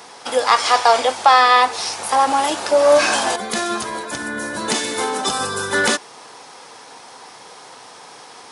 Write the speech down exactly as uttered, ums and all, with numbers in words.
Idul Adha tahun depan. Assalamualaikum.